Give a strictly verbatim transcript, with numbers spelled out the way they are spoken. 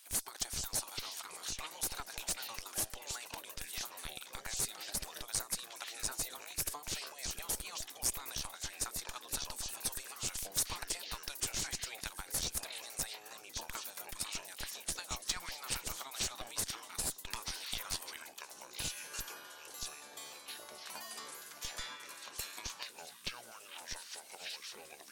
Wsparcia finansowego w ramach planu strategicznego dla wspólnej polityki rolnej. Agencja Restrukturyzacji i Modernizacji Rolnictwa przyjmuje wnioski od uznanych organizacji producentów owoców i warzyw. Wsparcie dotyczy sześciu interwencji, w tym między innymi poprawy wyposażenia technicznego, działań na rzecz ochrony środowiska oraz badań i rozwoju. Działań na rzecz ochrony środowiska.